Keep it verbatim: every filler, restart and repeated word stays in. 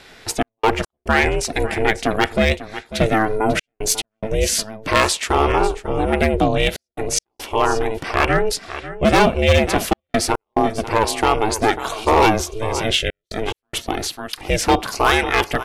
their logical brains and connect directly to their emotions to release past trauma, limiting beliefs, and self-harming patterns without needing to focus on all of the past traumas that caused these issues in the first place. He's helped client after